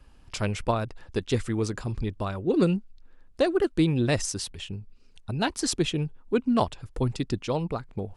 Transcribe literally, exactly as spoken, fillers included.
transpired that Jeffrey was accompanied by a woman, there would have been less suspicion, and that suspicion would not have pointed to John Blackmore.